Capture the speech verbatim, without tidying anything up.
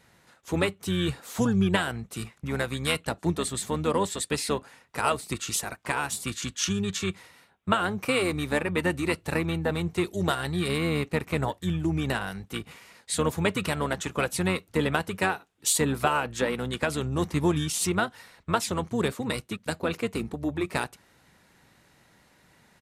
Fumetti fulminanti di una vignetta appunto su sfondo rosso, spesso caustici, sarcastici, cinici, ma anche, mi verrebbe da dire, tremendamente umani e, perché no, illuminanti. Sono fumetti che hanno una circolazione telematica selvaggia e in ogni caso notevolissima, ma sono pure fumetti da qualche tempo pubblicati.